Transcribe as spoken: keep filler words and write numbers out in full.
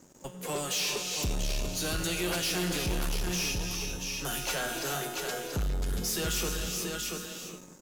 پاش زندگی قشنگه باش من کردم سر شده سر شده